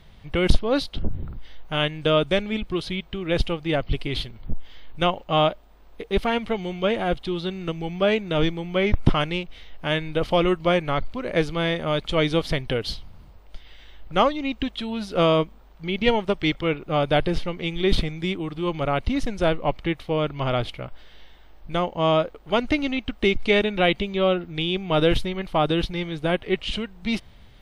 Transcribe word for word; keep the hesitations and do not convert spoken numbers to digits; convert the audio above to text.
printers first, and uh, then we'll proceed to rest of the application. Now uh, if I am from Mumbai, I have chosen Mumbai, Navi Mumbai, Thane, and uh, followed by Nagpur as my uh, choice of centers. Now you need to choose uh, medium of the paper, uh, that is from English, Hindi, Urdu or Marathi, since I've opted for Maharashtra. Now uh, one thing you need to take care in writing your name, mother's name and father's name, is that it should be